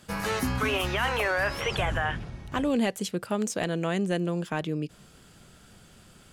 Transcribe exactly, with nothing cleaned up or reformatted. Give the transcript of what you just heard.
Bringing Young Europe together. Hallo und herzlich willkommen zu einer neuen Sendung Radio Mikro.